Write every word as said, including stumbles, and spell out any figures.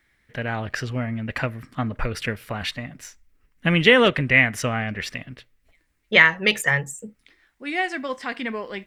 that Alex is wearing in the cover on the poster of Flashdance. I mean, J-Lo can dance, so I understand. Yeah, makes sense. Well, you guys are both talking about like